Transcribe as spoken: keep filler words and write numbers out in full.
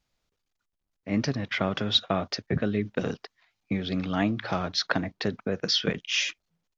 Internet routers are typically built using line cards connected with a switch.